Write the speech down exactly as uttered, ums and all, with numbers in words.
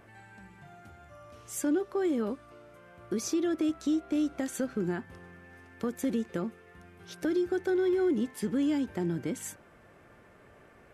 その声を後ろで聞いていた祖父がぽつりと独り言のようにつぶやいたのです。